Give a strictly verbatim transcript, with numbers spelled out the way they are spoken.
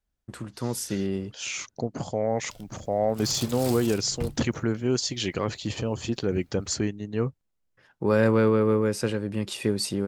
Tout le temps, c'est... Je comprends, je comprends. Mais sinon, ouais, il y a le son Triple V aussi que j'ai grave kiffé en feat là, avec Damso et Nino. Ouais, ouais, ouais, ouais, ouais, ça j'avais bien kiffé aussi. Ouais.